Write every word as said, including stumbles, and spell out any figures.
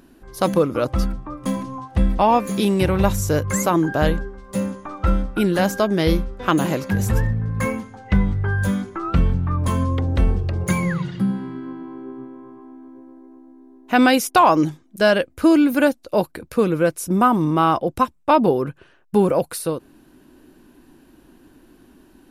sa pulvret. Av Inger och Lasse Sandberg. Inläst av mig, Hanna Hellqvist. Hemma i stan, där pulvret och pulvrets mamma och pappa bor, bor också...